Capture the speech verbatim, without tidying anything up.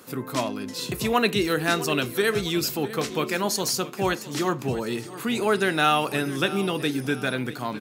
through college. If you want to get your hands on a very useful cookbook and also support your boy, pre-order now and let me know that you did that in the comments.